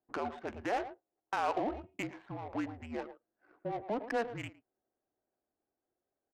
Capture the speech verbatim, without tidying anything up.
Causalidad, a hoy es un buen día. Un podcast dirigido